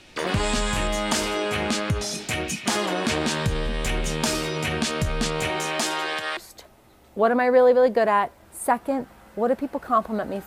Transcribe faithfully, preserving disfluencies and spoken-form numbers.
What am I really, really good at? Second, what do people compliment me